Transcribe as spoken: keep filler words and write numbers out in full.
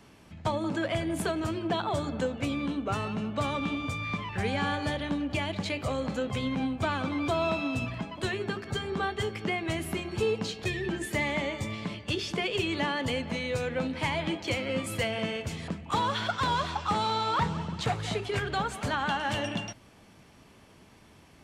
Oldu en sonunda oldu bim bam bom. Rüyalarım gerçek oldu bim bam bom. Duyduk duymadık demesin hiç kimse. İşte ilan ediyorum herkese. Oh oh oh, çok şükür dostlar.